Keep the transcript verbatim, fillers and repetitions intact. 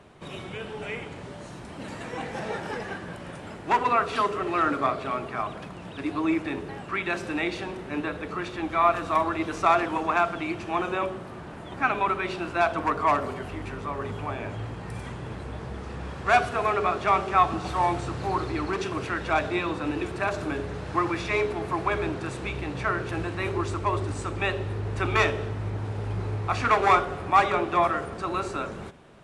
Middle Ages. What will our children learn about John Calvin? That he believed in predestination and that the Christian God has already decided what will happen to each one of them? What kind of motivation is that to work hard when your future is already planned? Perhaps they'll learn about John Calvin's strong support of the original church ideals in the New Testament, where it was shameful for women to speak in church and that they were supposed to submit to men. I sure don't want my young daughter, Talissa,